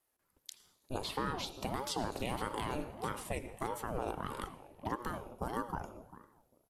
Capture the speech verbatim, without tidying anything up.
Les flors tenen simetria radial i efecte en forma de banya, drupa o llacuna.